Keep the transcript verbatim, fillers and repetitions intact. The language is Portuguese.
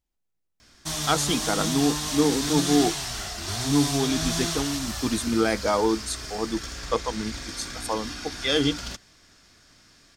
Assim, cara, no, no, no vou, não vou lhe dizer que é um turismo ilegal, eu discordo totalmente do que você está falando, porque a gente